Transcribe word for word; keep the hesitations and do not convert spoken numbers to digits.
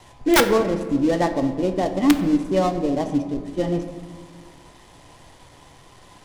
Luego recibió la completa transmisión de las instrucciones